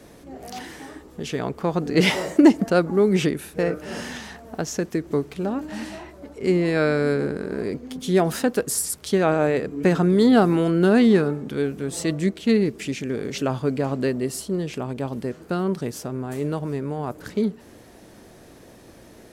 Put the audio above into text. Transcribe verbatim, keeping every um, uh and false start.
J'ai encore des, des tableaux que j'ai faits à cette époque-là et euh, qui en fait, ce qui a permis à mon œil de, de s'éduquer. Et puis je, le, je la regardais dessiner, je la regardais peindre et ça m'a énormément appris.